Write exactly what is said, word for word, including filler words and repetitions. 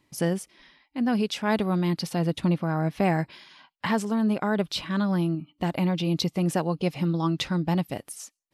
and though he tried to romanticize a twenty-four hour affair, has learned the art of channeling that energy into things that will give him long-term benefits.